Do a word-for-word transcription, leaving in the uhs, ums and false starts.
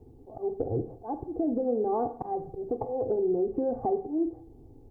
open. That's because they're not as difficult in nature hiking.